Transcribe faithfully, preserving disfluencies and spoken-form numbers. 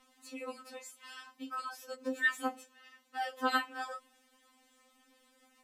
Three waters because of the present time.